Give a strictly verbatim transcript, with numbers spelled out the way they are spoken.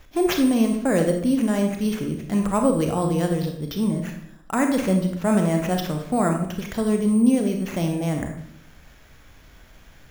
Hence we may infer that these nine species, and probably all the others of the genus, are descended from an ancestral form which was colored in nearly the same manner.